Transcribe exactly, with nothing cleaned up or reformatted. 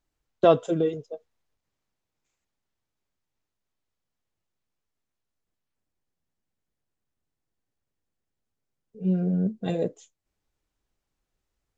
hatırlayınca. Hmm, evet.